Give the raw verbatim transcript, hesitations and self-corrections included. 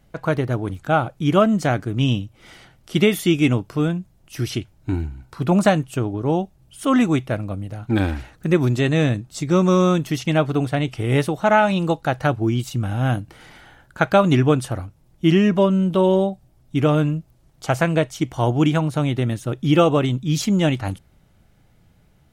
약화되다 보니까 이런 자금이 기대 수익이 높은 주식, 음. 부동산 쪽으로 쏠리고 있다는 겁니다. 네. 근데 문제는 지금은 주식이나 부동산이 계속 화랑인 것 같아 보이지만 가까운 일본처럼 일본도 이런 자산가치 버블이 형성이 되면서 잃어버린 이십 년이 단